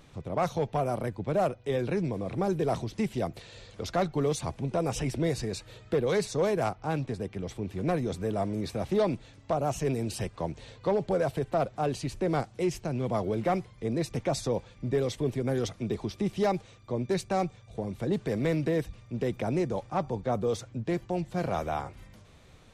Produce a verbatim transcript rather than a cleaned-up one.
Trabajo para recuperar el ritmo normal de la justicia. Los cálculos apuntan a seis meses, pero eso era antes de que los funcionarios de la Administración parasen en seco. ¿Cómo puede afectar al sistema esta nueva huelga, en este caso de los funcionarios de justicia? Contesta Juan Felipe Méndez, de Canedo Abogados de Ponferrada.